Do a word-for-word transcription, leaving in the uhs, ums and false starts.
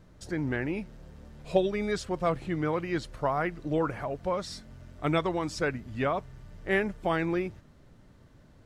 in many. Holiness without humility is pride. Lord, help us. Another one said, yup. And finally,